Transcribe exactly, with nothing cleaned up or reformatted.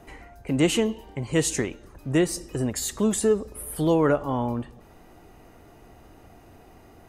Condition and history. This is an exclusive Florida-owned